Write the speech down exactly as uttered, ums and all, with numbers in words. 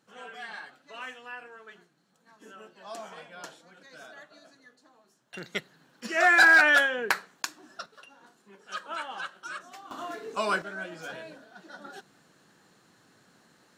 Throw back. Bilaterally. You know, oh my gosh, look okay, at that. Start using your toes. Yay! oh. Oh, I better not use that.